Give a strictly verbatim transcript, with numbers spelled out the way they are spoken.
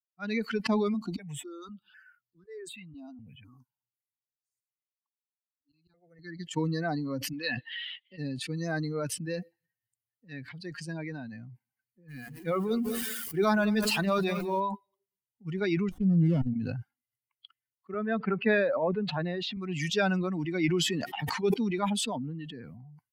만약에 그렇다고 하면 그게 무슨 은혜일 수 있냐는 거죠. 얘기하고 보니까 이렇게 좋은 예는 아닌 것 같은데, 예, 좋은 예는 아닌 것 같은데, 예, 갑자기 그 생각이 나네요. 예, 여러분, 우리가 하나님의 자녀가 된 거 우리가 이룰 수 있는 일이 아닙니다. 그러면 그렇게 얻은 자녀의 신분을 유지하는 건 우리가 이룰 수 있는, 아, 그것도 우리가 할 수 없는 일이에요.